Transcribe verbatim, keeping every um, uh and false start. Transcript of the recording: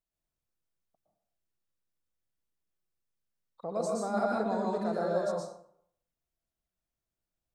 خلاص، ما قبل ما اقول لك على ايه اصلا.